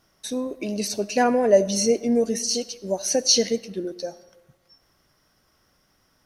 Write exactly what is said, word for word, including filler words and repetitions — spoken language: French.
Sous illustre clairement la visée humoristique voire satirique de l'auteur.